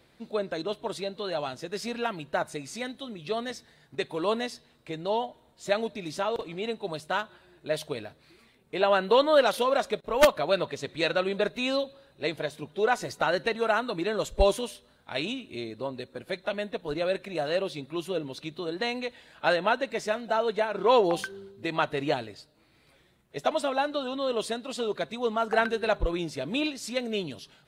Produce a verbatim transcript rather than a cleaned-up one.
cincuenta y dos por ciento de avance, es decir, la mitad, seiscientos millones de colones que no se han utilizado y miren cómo está la escuela. El abandono de las obras que provoca, bueno, que se pierda lo invertido, la infraestructura se está deteriorando, miren los pozos ahí, eh, donde perfectamente podría haber criaderos incluso del mosquito del dengue, además de que se han dado ya robos de materiales. Estamos hablando de uno de los centros educativos más grandes de la provincia, mil cien niños,